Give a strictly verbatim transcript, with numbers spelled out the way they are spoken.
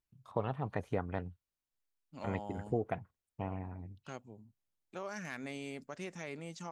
คนก็ทำกระเทียมกันอ๋อเอามากินคู่กันใช่ครับผมแล้วอาหารในประเทศไทยนี่ชอบ